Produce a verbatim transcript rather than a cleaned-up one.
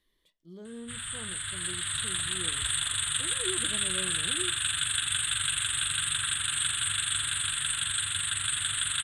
Learn from it, from these two years. When are you ever going to learn anything?